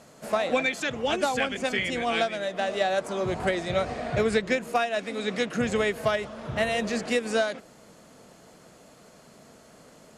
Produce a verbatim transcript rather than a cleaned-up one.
fight. When they said one seventeen, one seventeen, one eleven, I mean, that, yeah, that's a little bit crazy. You know, it was a good fight. I think it was a good cruiserweight fight, and it just gives a